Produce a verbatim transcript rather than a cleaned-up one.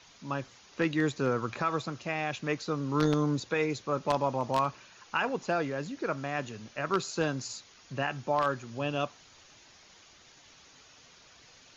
my figures to recover some cash, make some room, space, but blah, blah, blah, blah. I will tell you, as you can imagine, ever since that barge went up